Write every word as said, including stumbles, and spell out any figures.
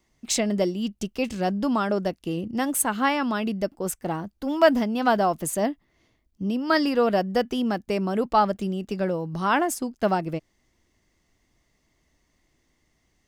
ಕ್ಷಣದಲ್ಲಿ ಟಿಕೆಟ್ ರದ್ದು ಮಾಡೋದಕ್ಕೆ ನಂಗ್ ಸಹಾಯ ಮಾಡಿದ್ದಕ್ಕೋಸ್ಕರ ತುಂಬಾ ಧನ್ಯವಾದ ಆಫೀಸರ್. ನಿಮ್ಮಲ್ಲಿರೋ ರದ್ದತಿ ಮತ್ತೆ ಮರುಪಾವತಿ ನೀತಿಗಳು ಭಾಳ ಸೂಕ್ತವಾಗಿವೆ.